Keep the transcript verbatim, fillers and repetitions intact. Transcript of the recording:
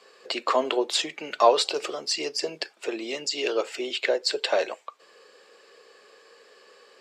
Die Chondrozyten ausdifferenziert sind, verlieren sie ihre Fähigkeit zur Teilung.